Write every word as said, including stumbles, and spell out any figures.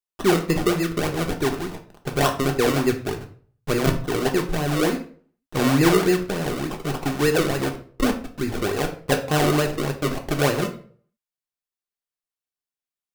Two percentage point difference, approximately difference. When you store your primary, a million values are greater than your first recoil that power might like to oil.